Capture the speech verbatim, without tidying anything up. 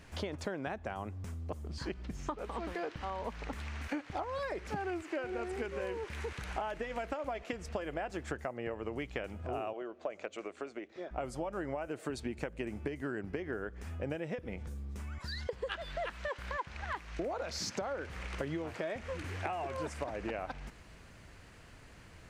Can't turn that down. Oh, jeez. That's so good. Oh. All right. That is good. That's good, Dave. Uh, Dave, I thought my kids played a magic trick on me over the weekend. Uh, we were playing catch with a Frisbee. Yeah. I was wondering why the Frisbee kept getting bigger and bigger, and then it hit me. What a start. Are you okay? Oh, just fine, yeah.